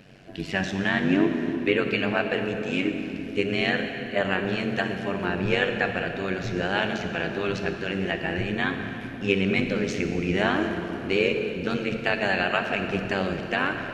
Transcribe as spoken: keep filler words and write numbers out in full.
quizás un año, pero que nos va a permitir tener herramientas de forma abierta para todos los ciudadanos y para todos los actores de la cadena y elementos de seguridad de dónde está cada garrafa, en qué estado está,